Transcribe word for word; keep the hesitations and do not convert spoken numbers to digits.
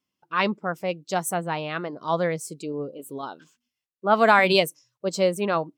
I'm perfect just as I am, and all there is to do is love. Love what already is, which is, you know,